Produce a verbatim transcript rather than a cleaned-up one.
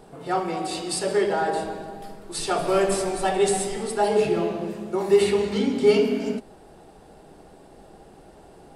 Realmente, isso é verdade. Os chavantes são os agressivos da região, não deixam ninguém